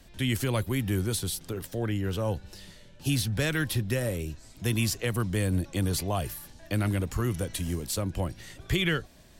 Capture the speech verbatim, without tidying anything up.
do you feel like we do? This is forty years old. He's better today than he's ever been in his life. And I'm going to prove that to you at some point. Peter,